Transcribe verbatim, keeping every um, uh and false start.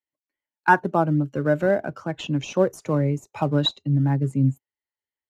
At the Bottom of the River, a collection of short stories published in the magazine